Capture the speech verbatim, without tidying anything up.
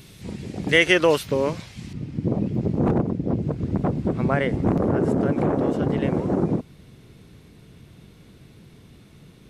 देखिए दोस्तों, हमारे राजस्थान के दौसा जिले में